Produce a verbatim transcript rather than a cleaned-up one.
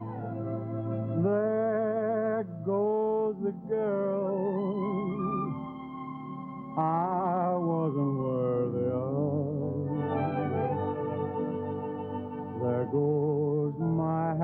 There goes the girl I wasn't worthy of. There goes my